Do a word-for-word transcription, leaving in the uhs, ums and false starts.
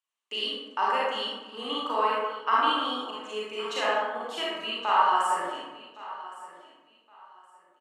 T Agatti Minicoy Amini इत्येते च मुख्यद्वीपाः सन्ति।